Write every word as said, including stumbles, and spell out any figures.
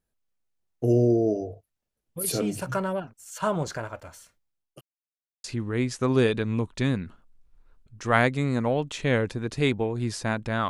おー、美味しい魚はサーモンしかなかったです。He raised the lid and looked in. Dragging an old chair to the table, he sat down.